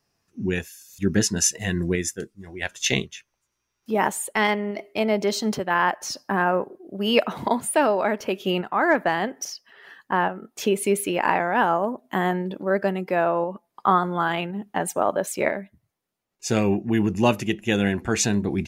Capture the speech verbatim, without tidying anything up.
with your business and ways that, you know, we have to change. Yes. And in addition to that, uh, we also are taking our event, um, T C C I R L, and we're going to go online as well this year. So we would love to get together in person, but we